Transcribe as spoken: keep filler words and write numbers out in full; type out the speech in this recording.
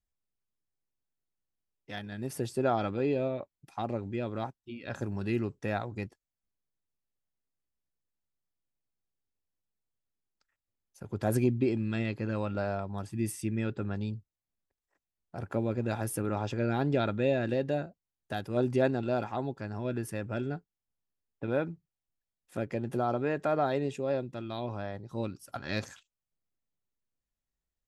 يعني انا نفسي اشتري عربيه اتحرك بيها براحتي، اخر موديل وبتاع وكده. بس كنت عايز اجيب بي ام مية كده، ولا مرسيدس سي مية وتمانين، اركبها كده احس بالراحه. عشان كده انا عندي عربيه لادا بتاعت والدي، يعني الله يرحمه كان هو اللي سايبها لنا. تمام. فكانت العربيه طالعه عيني شويه، مطلعوها يعني خالص على الاخر.